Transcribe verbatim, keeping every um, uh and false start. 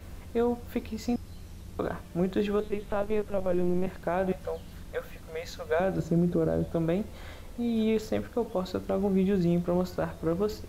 eu fiquei sem jogar. Muitos de vocês sabem, eu trabalho no mercado, então eu fico meio sugado, sem muito horário também. E sempre que eu posso eu trago um videozinho para mostrar para vocês.